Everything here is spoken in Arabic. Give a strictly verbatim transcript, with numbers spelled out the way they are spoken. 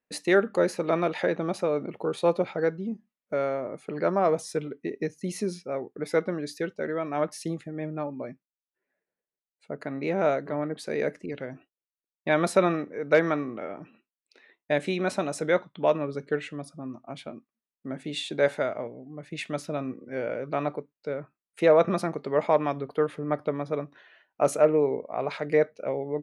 still كويس اللي أنا لحقت مثلًا الكورسات والحاجات دي آآ في الجامعة، بس ال الthesis أو رسالة الماجستير تقريبًا عملت تسعين في المية منها online. فكان ليها جوانب سيئة كتيرة يعني. يعني مثلًا دايمًا يعني في مثلًا أسابيع كنت باقعد ما باذاكرش مثلًا عشان ما فيش دافع أو ما فيش مثلًا آآ اللي أنا كنت في أوقات مثلًا كنت باروح أقعد مع الدكتور في المكتب مثلًا أسأله على حاجات أو